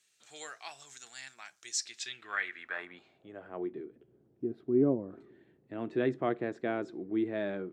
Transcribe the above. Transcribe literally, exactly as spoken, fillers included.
Pour all over the land like biscuits and gravy, baby. You know how we do it. Yes, we are. And on today's podcast, guys, we have